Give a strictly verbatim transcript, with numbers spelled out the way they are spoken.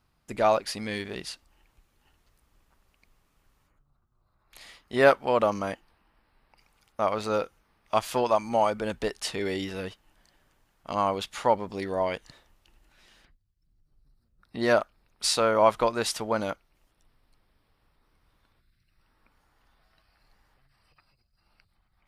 the Galaxy movies. Yep, well done, mate. That was a... I thought that might have been a bit too easy. And I was probably right. Yeah, so I've got this to win it.